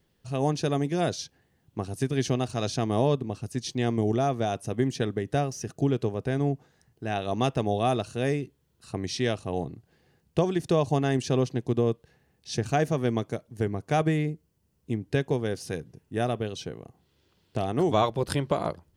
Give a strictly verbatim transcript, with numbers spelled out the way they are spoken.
האחרון של המגרש. מחצית ראשונה חלשה מאוד, מחצית שנייה מעולה, והעצבים של ביתר שיחקו לטובתנו להרמת המורל אחרי חמישי האחרון. טוב לפתוח עונה עם שלוש נקודות, שחיפה ומק... ומכבי עם טקו והפסד. יאללה באר שבע. תענוג. כבר פותחים פער.